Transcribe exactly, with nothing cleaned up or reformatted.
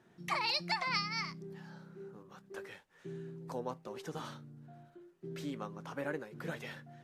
帰るか。まったく困ったお人だ。ピーマンが食べられないくらいで